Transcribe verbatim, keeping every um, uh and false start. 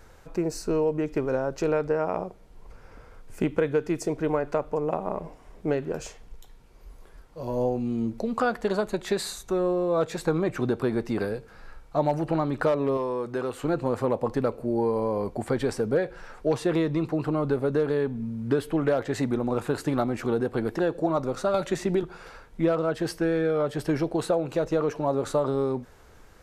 Atins obiectivele acelea de a fi pregătiți în prima etapă la Mediaș. Um, cum caracterizați acest, aceste meciuri de pregătire? Am avut un amical de răsunet, mă refer la partida cu, cu F C S B, o serie din punctul meu de vedere destul de accesibilă, mă refer strict la meciurile de pregătire, cu un adversar accesibil, iar aceste, aceste jocuri s-au încheiat iarăși cu un adversar